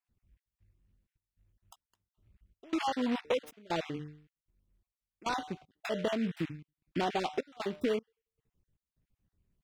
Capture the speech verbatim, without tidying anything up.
ụlọ ruru otu narị n'akụkụ ebe m bi, mana ụlọ nke